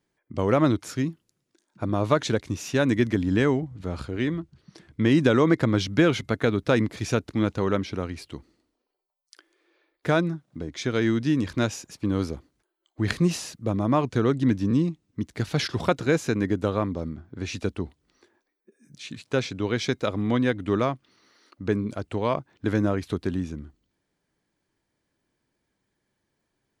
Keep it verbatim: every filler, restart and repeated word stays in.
בעולם הנוצרי, המאבק של הכנסייה נגד גלילאו ואחרים מעיד על עומק המשבר שפקד אותה עם קריסת תמונת העולם של אריסטו. כאן, בהקשר היהודי, נכנס ספינוזה. הוא הכניס במאמר תיאולוגי מדיני מתקפה שלוחת רסן נגד הרמב"ם ושיטתו. שיטה שדורשת הרמוניה גדולה בין התורה לבין האריסטוטליזם.